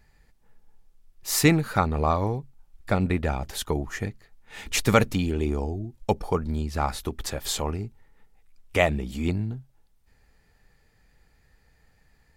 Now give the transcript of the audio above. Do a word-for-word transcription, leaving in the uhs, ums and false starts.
Syn Chan Lao, kandidát zkoušek, čtvrtý Liou, obchodní zástupce v soli, Ken Yin,